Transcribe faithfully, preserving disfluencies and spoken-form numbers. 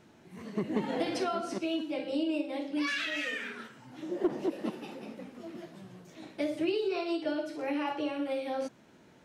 The trolls screamed a mean and ugly scream. The three nanny goats were happy on the hills.